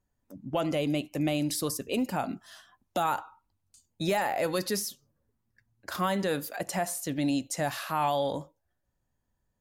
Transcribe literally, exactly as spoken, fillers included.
one day make the main source of income. But yeah, it was just kind of a testimony to how